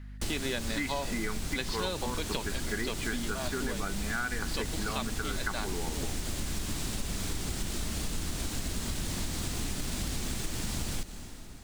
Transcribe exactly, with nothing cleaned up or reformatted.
ที่เรียนเนี่ยเพราะเลคเชอร์ผมก็จบจบดีมากด้วยจบทุกคำที่อาจารย์